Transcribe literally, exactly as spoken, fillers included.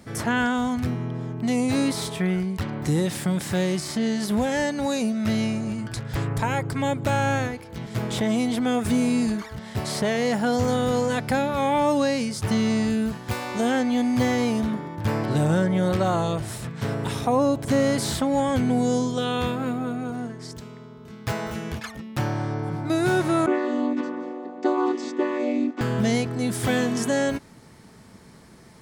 Town, new street, different faces when we meet. Pack my bag, change my view, say hello like I always do. Learn your name, learn your laugh, I hope this one will last. Move around, don't stay, make new friends then